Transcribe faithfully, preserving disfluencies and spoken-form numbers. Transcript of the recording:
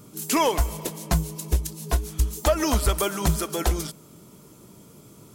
Tune. Baluza, baluza, baluza.